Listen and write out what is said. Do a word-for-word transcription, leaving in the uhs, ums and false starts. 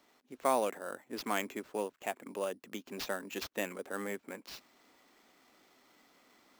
He followed her, his mind too full of Captain Blood to be concerned just then with her movements.